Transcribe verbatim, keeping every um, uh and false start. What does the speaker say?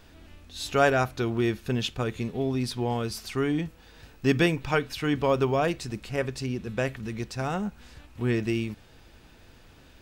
straight after we've finished poking all these wires through. They're being poked through, by the way, to the cavity at the back of the guitar where the